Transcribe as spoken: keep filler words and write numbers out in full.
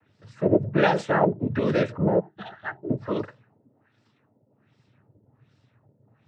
se desplaza un turismo.